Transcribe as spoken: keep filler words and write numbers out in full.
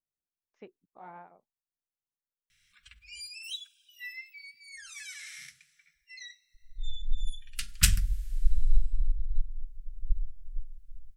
Sí, wow.